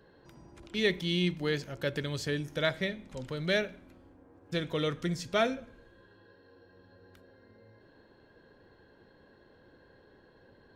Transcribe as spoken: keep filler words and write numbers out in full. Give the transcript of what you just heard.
Y de aquí, pues, acá tenemos el traje. Como pueden ver, es el color principal.